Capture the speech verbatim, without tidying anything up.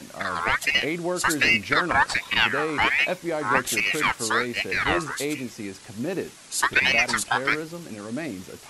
of aid workers and journalists. Today, F B I Director Chris Ferre said his agency is committed to combating terrorism, and it remains a top